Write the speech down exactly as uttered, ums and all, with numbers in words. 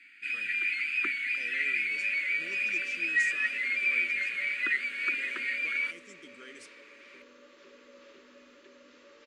hilarious. More for the Cheers side than the Frasier side. And, but I think the greatest